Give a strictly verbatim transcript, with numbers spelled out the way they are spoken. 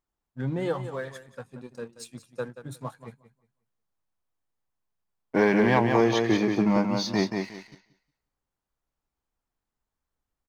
Le meilleur voyage que tu as fait de ta vie, celui qui t'a le plus marqué. Euh, le meilleur voyage que j'ai fait de ma vie, c'est